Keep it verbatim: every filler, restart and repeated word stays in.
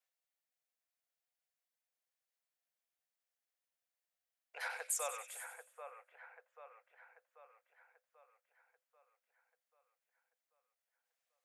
اتصرف اتصرف اتصرف اتصرف اتصرف